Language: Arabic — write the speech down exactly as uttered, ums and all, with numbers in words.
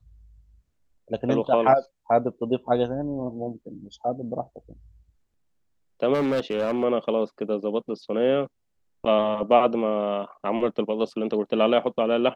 لكن حلو انت حابب خالص. حابب تضيف حاجة تاني ممكن، مش حابب براحتك يعني. تمام ماشي يا عم، انا خلاص كده ظبطت الصينيه. فبعد ما عملت البطاطس اللي انت قلت لي عليها، احط عليها اللحم